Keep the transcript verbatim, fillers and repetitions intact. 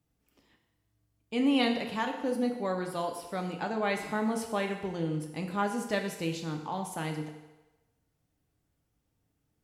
In the end, a cataclysmic war results from the otherwise harmless flight of balloons and causes devastation on all sides with